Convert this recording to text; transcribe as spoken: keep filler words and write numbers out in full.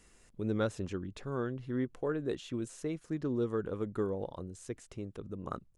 When the messenger returned, he reported that she was safely delivered of a girl on the sixteenth of the month.